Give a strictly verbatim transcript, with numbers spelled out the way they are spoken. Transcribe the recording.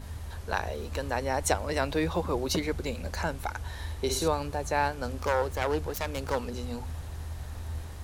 来跟大家讲了讲对于《后会无期》这部电影的看法，也希望大家能够在微博下面跟我们进行